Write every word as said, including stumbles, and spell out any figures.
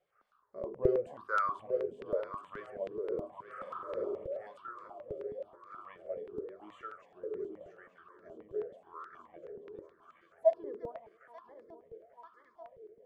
Uh, around two thousand, uh, raise money for uh, cancer, uh, raise money for research, for research, and grants for individuals. Such an important